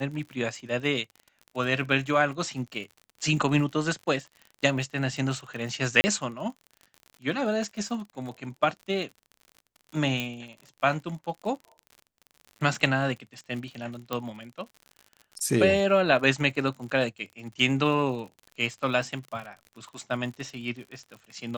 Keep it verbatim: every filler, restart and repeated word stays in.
tener mi privacidad de poder ver yo algo sin que cinco minutos después ya me estén haciendo sugerencias de eso, ¿no? Yo la verdad es que eso como que en parte me espanta un poco, más que nada de que te estén vigilando en todo momento, Sí, pero a la vez me quedo con cara de que entiendo que esto lo hacen para, pues justamente seguir este, ofreciendo